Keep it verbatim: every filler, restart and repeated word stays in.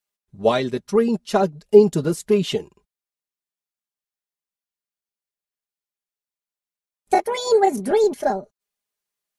while the train chugged into the station. The train was dreadful.